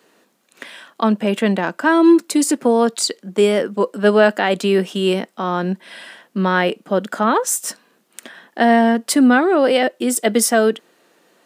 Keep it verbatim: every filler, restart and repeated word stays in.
on patreon dot com to support the the work I do here on my podcast. Uh, tomorrow is episode